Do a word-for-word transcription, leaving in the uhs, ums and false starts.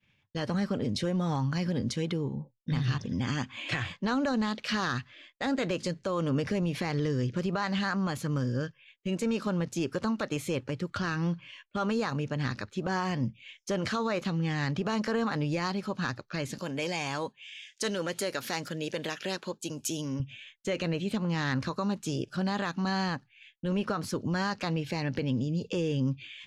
แล้วต้องให้คนอื่นช่วยมองให้คนอื่นช่วยดูนะคะเป็นหน้าน้องโดนัทค่ะตั้งแต่เด็กจนโตหนูไม่เคยมีแฟนเลยเพราะที่บ้านห้ามมาเสมอถึงจะมีคนมาจีบก็ต้องปฏิเสธไปทุกครั้งเพราะไม่อยากมีปัญหากับที่บ้านจนเข้าวัยทำงานที่บ้านก็เริ่มอนุญาตให้คบหากับใครสักคนได้แล้วจนหนูมาเจอกับแฟนคนนี้เป็นรักแรกพบจริงๆเจอกันในที่ทำงานเขาก็มาจีบเขาน่ารักมากหนูมีความสุขมากการมีแฟนมันเป็นอย่างนี้นี่เอง